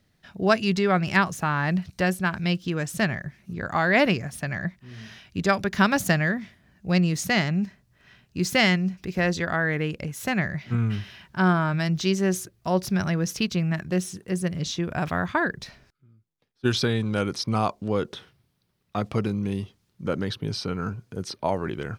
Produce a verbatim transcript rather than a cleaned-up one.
What you do on the outside does not make you a sinner. You're already a sinner. Mm. You don't become a sinner when you sin. You sin because you're already a sinner. Mm. Um, and Jesus ultimately was teaching that this is an issue of our heart. You're saying that it's not what I put in me that makes me a sinner. It's already there.